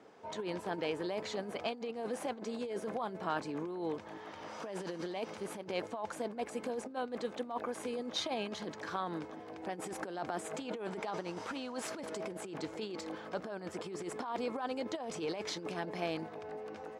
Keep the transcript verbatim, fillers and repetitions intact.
In Sunday's elections, ending over seventy years of one-party rule. President-elect Vicente Fox said Mexico's moment of democracy and change had come. Francisco Labastida of the governing P R I was swift to concede defeat. Opponents accuse his party of running a dirty election campaign.